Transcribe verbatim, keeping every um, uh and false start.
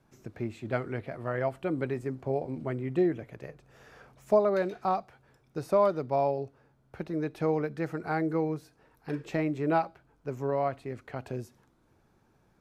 It's the piece you don't look at very often, but it's important when you do look at it. Following up the side of the bowl, putting the tool at different angles and changing up the variety of cutters